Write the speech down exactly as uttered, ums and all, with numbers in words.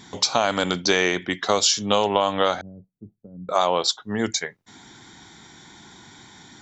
time in a day because she no longer had to spend hours commuting.